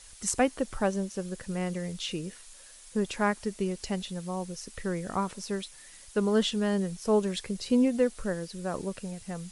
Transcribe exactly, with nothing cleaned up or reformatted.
Despite the presence of the commander-in-chief, who attracted the attention of all the superior officers, the militiamen and soldiers continued their prayers without looking at him.